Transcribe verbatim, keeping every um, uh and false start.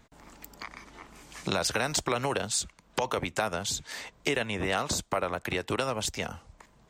Les grans planures, poc habitades, eren ideals per a la criatura de bestiar.